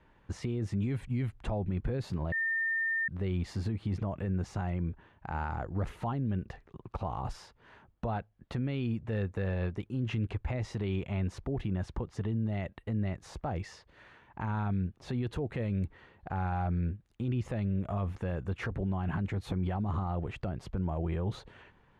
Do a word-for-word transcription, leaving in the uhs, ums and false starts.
Sears, and you've you've told me personally, the Suzuki's not in the same uh, refinement class, but to me, the, the, the engine capacity and sportiness puts it in that in that space. Um, so you're talking um, anything of the the triple nine hundreds from Yamaha, which don't spin my wheels,